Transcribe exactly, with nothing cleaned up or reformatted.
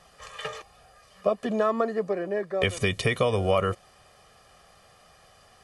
If they take all the water